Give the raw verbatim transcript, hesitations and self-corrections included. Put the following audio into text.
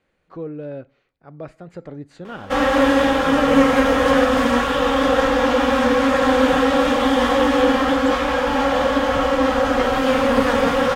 col abbastanza tradizionale.